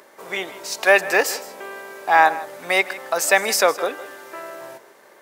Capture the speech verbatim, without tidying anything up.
we'll stretch this and make a semicircle.